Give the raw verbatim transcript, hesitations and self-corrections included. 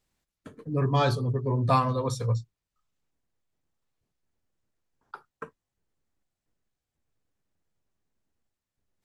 Ormai sono proprio lontano da queste cose.